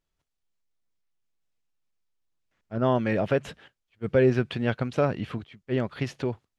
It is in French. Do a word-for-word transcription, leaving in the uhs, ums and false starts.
Ah non, mais en fait, tu peux pas les obtenir comme ça. Il faut que tu payes en cristaux.